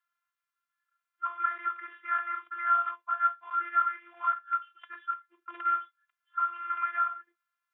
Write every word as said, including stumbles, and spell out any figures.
Los medios que se han empleado para poder averiguar los sucesos futuros son innumerables.